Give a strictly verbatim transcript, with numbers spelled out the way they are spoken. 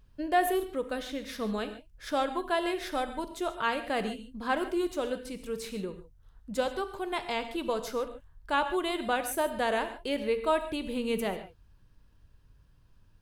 আন্দাজের প্রকাশের সময় সর্বকালের সর্বোচ্চ আয়কারী ভারতীয় চলচ্চিত্র ছিল, যতক্ষণ না একই বছর কাপুরের বরসাত দ্বারা এর রেকর্ডটি ভেঙে যায়।